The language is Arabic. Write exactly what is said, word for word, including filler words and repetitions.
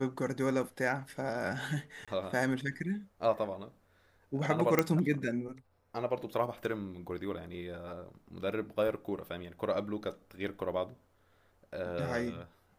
بيب جوارديولا وبتاع ف اه. فاهم الفكرة. آه طبعا. انا وبحب برضه كورتهم جدا برضه. انا برضو بصراحه بحترم جوارديولا، يعني آه، مدرب غير الكوره، فاهم؟ يعني الكوره قبله كانت غير الكوره بعده. ده حقيقي. آه،